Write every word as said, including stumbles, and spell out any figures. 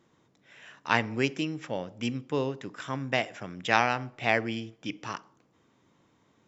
I'm waiting for Dimple to come back from Jalan Pari Dedap